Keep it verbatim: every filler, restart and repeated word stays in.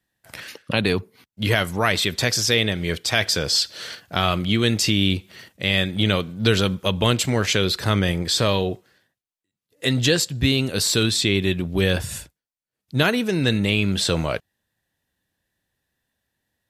I do. You have Rice, you have Texas A and M, you have Texas, um, U N T, and, you know, there's a, a bunch more shows coming. So, and just being associated with not even the name so much.